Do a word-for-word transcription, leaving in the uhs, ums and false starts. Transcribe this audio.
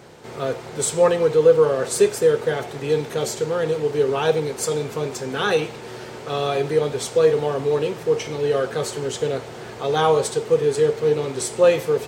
Uh, this morning we'll deliver our sixth aircraft to the end customer, and it will be arriving at Sun and Fun tonight uh, and be on display tomorrow morning. Fortunately, our customer is going to allow us to put his airplane on display for a few